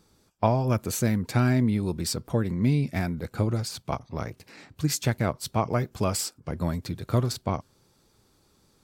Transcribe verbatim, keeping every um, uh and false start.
All at the same time, you will be supporting me and Dakota Spotlight. Please check out Spotlight Plus by going to Dakota Spotlight.